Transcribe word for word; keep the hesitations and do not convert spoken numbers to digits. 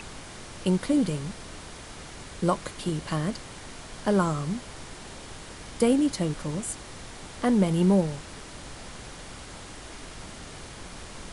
including lock keypad, alarm, daily totals, and many more.